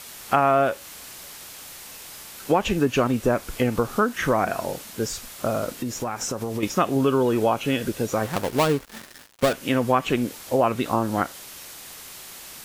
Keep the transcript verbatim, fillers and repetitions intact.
uh, watching the Johnny Depp Amber Heard trial this uh, these last several weeks, not literally watching it because I have a life, but, you know, watching a lot of the online